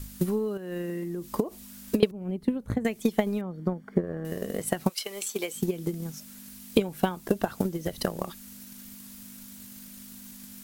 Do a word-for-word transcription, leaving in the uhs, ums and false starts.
nouveaux euh, locaux. Mais bon, on est toujours très actifs à Nyons, donc euh, ça fonctionne aussi, la Cigale de Nyons. Et on fait un peu par contre des after-work.